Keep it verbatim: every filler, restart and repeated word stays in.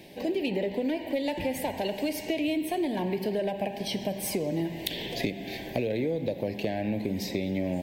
Condividere con noi quella che è stata la tua esperienza nell'ambito della partecipazione. Sì, allora io da qualche anno che insegno